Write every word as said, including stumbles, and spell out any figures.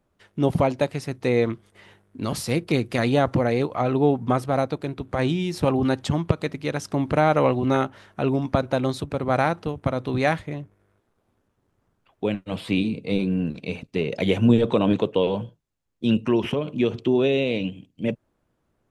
No falta que se te, no sé, que, que haya por ahí algo más barato que en tu país o alguna chompa que te quieras comprar o alguna, algún pantalón súper barato para tu viaje. Bueno, sí, en, este, allá es muy económico todo. Incluso yo estuve, me